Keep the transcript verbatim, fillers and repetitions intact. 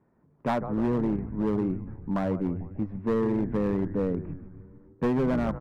God's really, really mighty. He's very, very big. Bigger than our